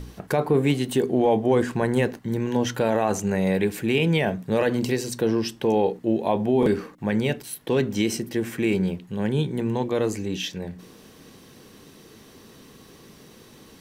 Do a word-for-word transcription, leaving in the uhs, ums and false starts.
Как вы видите, у обоих монет немножко разные рифления, но ради интереса скажу, что у обоих монет сто десять рифлений, но они немного различны.